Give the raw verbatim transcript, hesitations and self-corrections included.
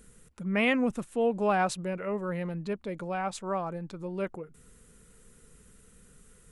The man with the full glass bent over him and dipped a glass rod into the liquid.